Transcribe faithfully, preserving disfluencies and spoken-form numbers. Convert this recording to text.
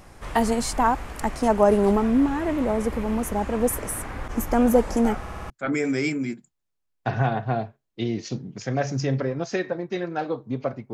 A gente está aqui agora em uma maravilhosa que eu vou mostrar para vocês. Estamos aquí na... También de indie. Ajá, ajá. Y su, se me hacen siempre, no sé, también tienen algo bien particular.